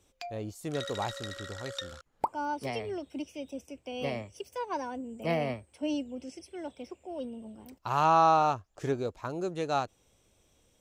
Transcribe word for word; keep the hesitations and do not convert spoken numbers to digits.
네, 있으면 또 말씀을 드리도록 하겠습니다. 아까 수지블록 네. 브릭스 됐을 때 네. 십사가 나왔는데 네. 저희 모두 수지블록에 속고 있는 건가요? 아, 그러게요. 방금 제가